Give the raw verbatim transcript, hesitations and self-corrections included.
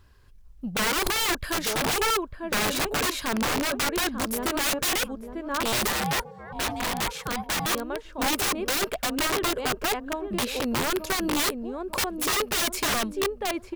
বড় হয়ে ওঠার সময় বয়স্করা সামলানোর পরে বুঝতে না পারে বুঝতে না আমার সন্তানের ব্যাংক অ্যাকাউন্টের উপর বেশি নিয়ন্ত্রণ নিয়ে নিয়ন্ত্রণ নিয়ে চিন্তায় ছিল